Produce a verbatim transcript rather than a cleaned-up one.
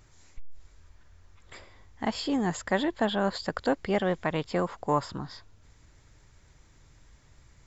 афина скажи пожалуйста кто первый полетел в космос